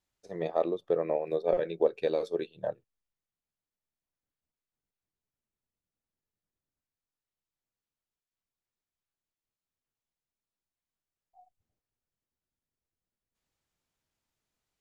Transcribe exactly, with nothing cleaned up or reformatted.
asemejarlos, pero no, no saben igual que las originales.